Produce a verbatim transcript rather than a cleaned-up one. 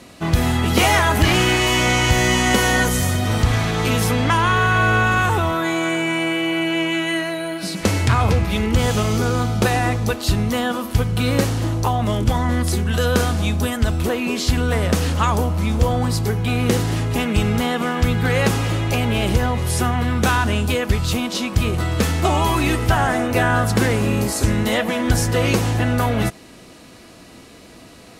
Yeah, this is my wish. I hope you never look back, but you never forget all the ones who love you in the place you left. I hope you always forgive and you never regret, and you help somebody every chance you get. Oh, you find God's grace in every mistake and always